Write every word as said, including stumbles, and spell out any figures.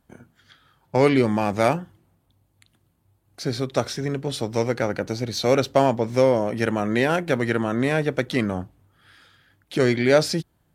όλη η ομάδα. Ξέρεις ότι το ταξίδι είναι πόσο, δώδεκα με δεκατέσσερις ώρες. Πάμε από εδώ Γερμανία και από Γερμανία για Πεκίνο. Και ο Ηλίας